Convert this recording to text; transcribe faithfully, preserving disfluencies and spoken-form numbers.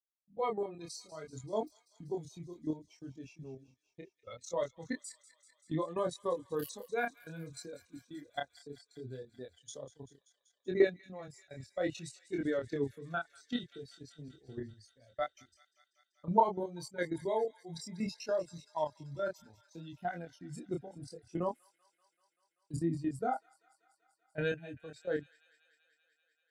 while we're on this side as well, you've obviously got your traditional hip, uh, side pockets. You've got a nice Velcro top there, and then obviously that gives you access to the, the extra side pockets. Again, nice and spacious. It's going to be ideal for maps, G P S systems, or even spare batteries. And while we're on this leg as well, obviously these trousers are convertible, so you can actually zip the bottom section off, as easy as that, and then hey presto,